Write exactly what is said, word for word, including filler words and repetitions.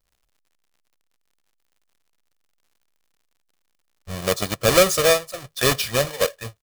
음, 맞아. 그 밸런스가 항상 제일 중요한 것 같아.